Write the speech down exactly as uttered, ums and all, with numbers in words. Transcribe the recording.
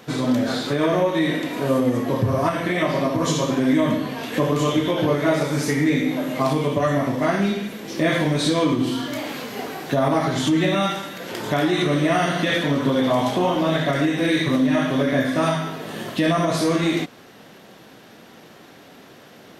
Θεωρώ ότι ε, το, αν κρίνω από τα πρόσωπα των παιδιών το προσωπικό που εργάζεται αυτή τη στιγμή αυτό το πράγμα το κάνει. Εύχομαι σε όλους καλά Χριστούγεννα, καλή χρονιά και εύχομαι το δεκαοκτώ να είναι καλύτερη χρονιά το δεκαεπτά και να είμαστε όλοι